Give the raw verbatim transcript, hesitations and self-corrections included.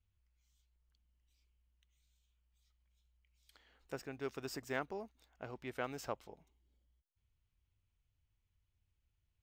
That's going to do it for this example. I hope you found this helpful.